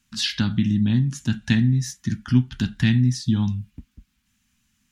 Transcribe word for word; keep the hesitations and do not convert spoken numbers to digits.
Ils stabiliments da tennis dil club da tennis Glion.